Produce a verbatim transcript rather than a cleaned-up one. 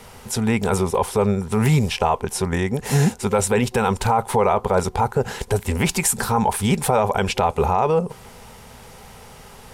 zu legen, also auf so einen Lawinenstapel zu legen, mhm. sodass, wenn ich dann am Tag vor der Abreise packe, dass ich den wichtigsten Kram auf jeden Fall auf einem Stapel habe.